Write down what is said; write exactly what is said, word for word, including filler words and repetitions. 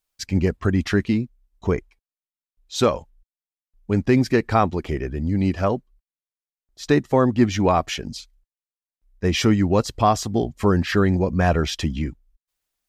This can get pretty tricky quick. So, when things get complicated and you need help, State Farm gives you options. They show you what's possible for ensuring what matters to you.